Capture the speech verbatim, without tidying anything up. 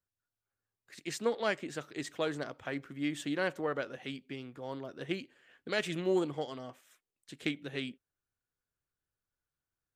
It's not like it's a, it's closing out a pay-per-view, so you don't have to worry about the heat being gone. Like the heat, the match is more than hot enough to keep the heat